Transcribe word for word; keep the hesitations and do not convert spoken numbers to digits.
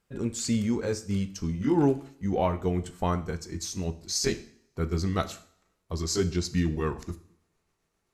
and see U S D to Euro, you are going to find that it's not the same. That doesn't matter. As I said, just be aware of the